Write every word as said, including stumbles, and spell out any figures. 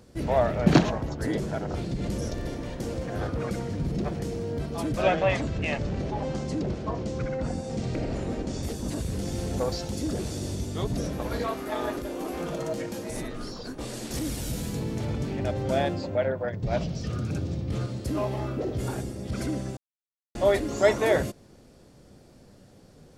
Or uh, three, I don't know. What do I play? Yeah. Ghost. Nope. In a plaid sweater wearing glasses. Oh, wait, right there.